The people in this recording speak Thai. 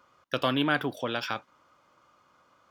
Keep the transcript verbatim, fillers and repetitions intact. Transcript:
แต่ตอนนี้มาถูกคนแล้วครับ